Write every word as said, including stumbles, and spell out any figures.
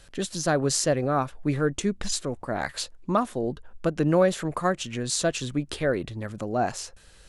Just as I was setting off, we heard two pistol cracks, muffled, but the noise from cartridges such as we carried nevertheless.